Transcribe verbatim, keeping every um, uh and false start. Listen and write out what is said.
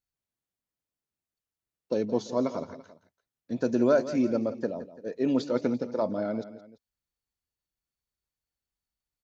طيب بُص هاقول لك على حاجة، أنت دلوقتي لمّا بتلعب، إيه المستويات اللي أنت بتلعب معاها؟ يعني